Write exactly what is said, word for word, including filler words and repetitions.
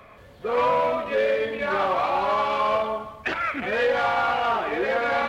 သုံးကြိမ်မြောက်အောင်နေရာရေ